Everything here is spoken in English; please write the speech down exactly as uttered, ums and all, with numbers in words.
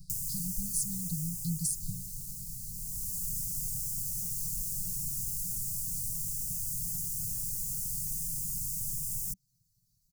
He opened the small door and disappeared.